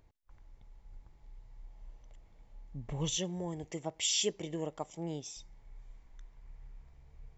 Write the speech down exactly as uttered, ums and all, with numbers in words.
боже мой ну ты вообще придурок офнись